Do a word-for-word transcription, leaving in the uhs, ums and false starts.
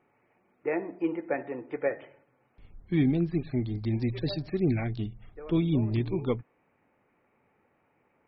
then independent Tibet. 위 멘징 생긴 딘지 트시 찌린 나기 또이 니도급